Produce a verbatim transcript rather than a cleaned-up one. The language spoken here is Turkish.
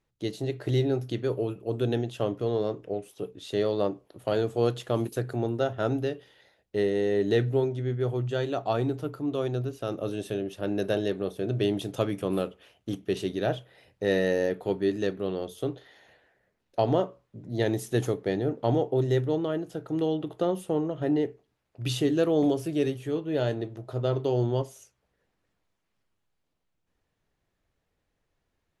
Geçince Cleveland gibi o, o dönemin şampiyon olan All-Star- şey olan Final Four'a çıkan bir takımında hem de e, LeBron gibi bir hocayla aynı takımda oynadı. Sen az önce söylemiş hani neden LeBron söyledi. Benim için tabii ki onlar ilk beşe girer. E, Kobe, LeBron olsun. Ama yani sizi de çok beğeniyorum. Ama o LeBron'la aynı takımda olduktan sonra hani bir şeyler olması gerekiyordu yani bu kadar da olmaz.